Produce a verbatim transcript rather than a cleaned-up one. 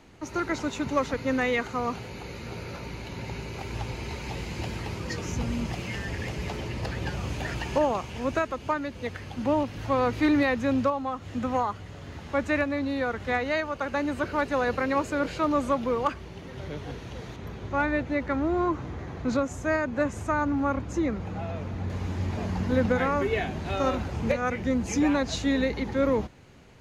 Настолько, что чуть лошадь не наехала. О, вот этот памятник был в фильме «Один дома два», «Потерянный в Нью-Йорке», а я его тогда не захватила, я про него совершенно забыла. Памятник кому? Жосе де Сан-Мартин. Либератор де Аргентина, Чили и Перу.